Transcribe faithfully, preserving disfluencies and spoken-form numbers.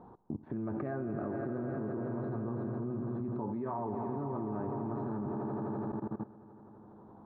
في المكان او كده اللي انت بتقول مثلا دوت يكون في طبيعة وكده، ولا هيكون مثلا